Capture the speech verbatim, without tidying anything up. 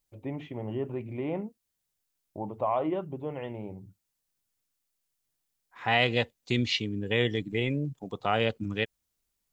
بتمشي من غير رجلين وبتعيط بدون عينين. حاجة بتمشي من غير رجلين وبتعيط من غير